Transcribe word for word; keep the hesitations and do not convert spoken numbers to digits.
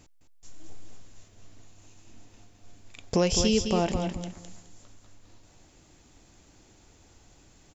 плохие парни